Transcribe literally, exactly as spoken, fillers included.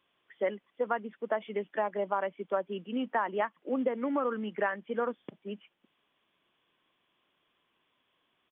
Se va discuta și despre agrevarea situației din Italia, unde numărul migranților sosiți